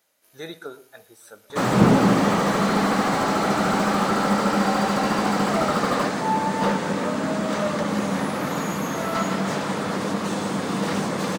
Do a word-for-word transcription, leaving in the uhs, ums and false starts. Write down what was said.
lyrical and his subject.